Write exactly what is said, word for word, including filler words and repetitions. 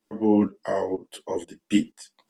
tumbled out of the pit.